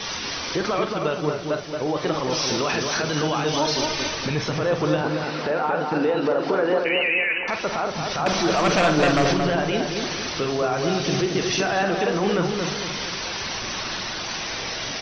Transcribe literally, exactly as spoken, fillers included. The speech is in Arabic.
يطلع بس البلكونه بس. هو كده خلاص الواحد خد اللي هو عايزه من السفريه كلها. قعدت اللي هي البلكونه دي حتى ساعات ساعات مثلا لما كنا قاعدين وقاعدين في البيت في الشقه يعني كده ان هم